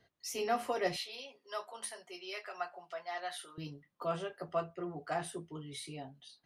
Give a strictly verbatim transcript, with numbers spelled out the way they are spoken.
Si no fóra així, no consentiria que m'acompanyara sovint, cosa que pot provocar suposicions.